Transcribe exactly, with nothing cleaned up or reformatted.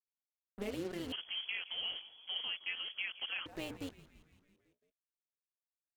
வெளியூரில் பேட்டி